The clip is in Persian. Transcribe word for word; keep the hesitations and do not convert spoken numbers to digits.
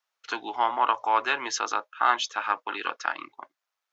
گفتگوها ما را قادر می‌سازد پنج تحولی را تعیین کنیم.